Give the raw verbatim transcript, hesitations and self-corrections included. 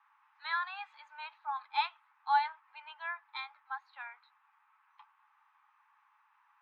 Mayonnaise is made from eggs, oil, vinegar, and mustard.